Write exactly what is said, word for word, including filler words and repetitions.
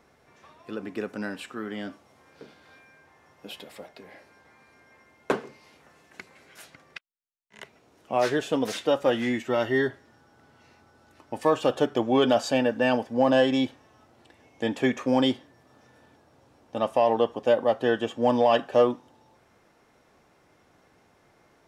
You let me get up in there and screw it in. This stuff right there. Alright, here's some of the stuff I used right here. Well, first I took the wood and I sanded it down with one eighty, then two twenty. Then I followed up with that right there, just one light coat.